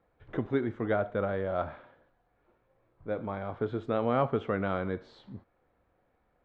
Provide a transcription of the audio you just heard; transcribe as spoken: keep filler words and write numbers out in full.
completely forgot that I uh, that my office is not my office right now, and it's